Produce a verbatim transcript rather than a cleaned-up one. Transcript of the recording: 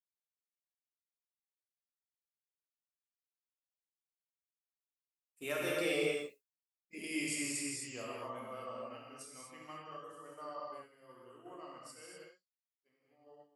Fíjate que Sí, sí, sí, sí, ya lo conecté realmente. Si no estoy mal, creo que fue la B M W o la Mercedes. Tengo